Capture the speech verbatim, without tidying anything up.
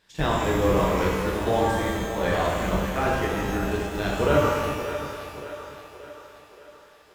talent they rode on with for the long season play out. You know, guys get injured, this and that, whatever.